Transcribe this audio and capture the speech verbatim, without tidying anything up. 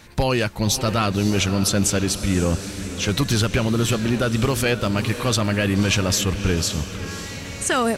Poi ha constatato invece con Senza Respiro, cioè tutti sappiamo delle sue abilità di profeta, ma che cosa magari invece l'ha sorpreso? So